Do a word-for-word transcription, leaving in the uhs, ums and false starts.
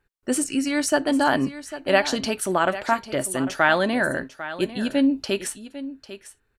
This is easier said than done. It actually takes a lot of practice and trial and error. It even takes